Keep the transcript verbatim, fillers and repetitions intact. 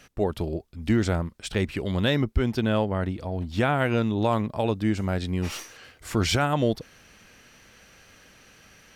portal duurzaam ondernemen punt n l, waar hij al jarenlang alle duurzaamheidsnieuws verzamelt.